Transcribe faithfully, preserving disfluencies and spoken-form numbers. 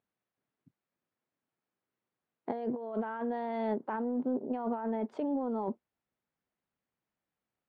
아이고 나는 남녀 간의 친구는 없